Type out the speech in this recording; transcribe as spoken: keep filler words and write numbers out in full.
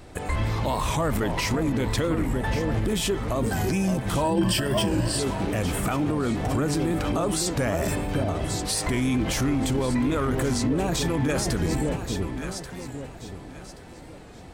A Harvard-trained attorney, bishop of the Called Churches, and founder and president of STAND, staying true to America's national destiny.